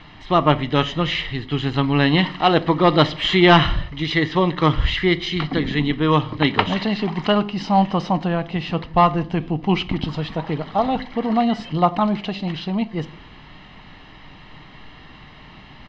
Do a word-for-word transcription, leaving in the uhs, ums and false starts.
Słaba widoczność, jest duże zamulenie, ale pogoda sprzyja. Dzisiaj słonko świeci, także nie było najgorzej. Najczęściej butelki są to, są to jakieś odpady typu puszki czy coś takiego, ale w porównaniu z latami wcześniejszymi jest